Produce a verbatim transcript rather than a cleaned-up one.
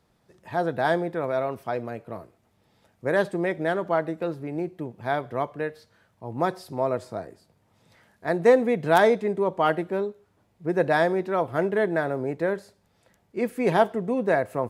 has a diameter of around five micron, whereas to make nanoparticles we need to have droplets of much smaller size. And then we dry it into a particle with a diameter of one hundred nanometers. If we have to do that from